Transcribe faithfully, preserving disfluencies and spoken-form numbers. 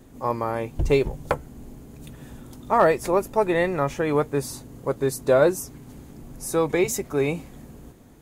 on my table. Alright, so let's plug it in and I'll show you what this what this does. So basically,